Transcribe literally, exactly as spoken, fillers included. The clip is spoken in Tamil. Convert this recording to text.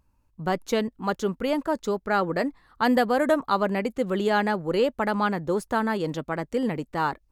பச்சன் மற்றும் பிரியங்கா சோப்ராவுடன் அந்த வருடம் அவர் நடித்து வெளியான ஒரே படமான தோஸ்தானா என்ற படத்தில் நடித்தார்.